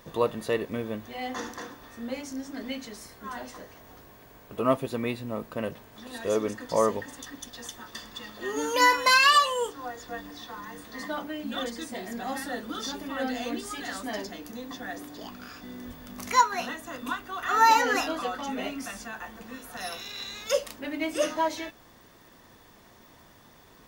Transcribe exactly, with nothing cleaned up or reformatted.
blood inside it moving. Yeah, it's amazing, isn't it? Nature's fantastic. I don't know if it's amazing or kind of disturbing, horrible. It's not really yours, is it? And also, there's nothing really you want to see just now. Yeah. Come on. Let's hope Michael and Liz are doing better at the boot sale. Maybe Nathan will pass you.